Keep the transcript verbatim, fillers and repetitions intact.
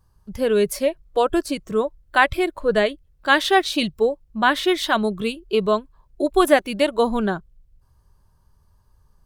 মধ্যে রয়েছে পটচিত্র, কাঠের খোদাই, কাঁসার শিল্প, বাঁশের সামগ্রী এবং উপজাতিদের গহনা।